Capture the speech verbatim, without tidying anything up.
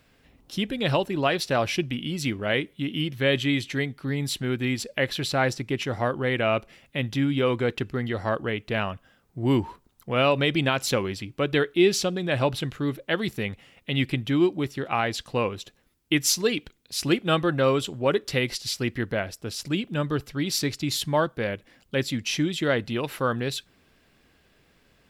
Keeping a healthy lifestyle should be easy, right? You eat veggies, drink green smoothies, exercise to get your heart rate up, and do yoga to bring your heart rate down. Woo. Well, maybe not so easy, but there is something that helps improve everything, and you can do it with your eyes closed. It's sleep. Sleep Number knows what it takes to sleep your best. The Sleep Number three sixty Smart Bed lets you choose your ideal firmness,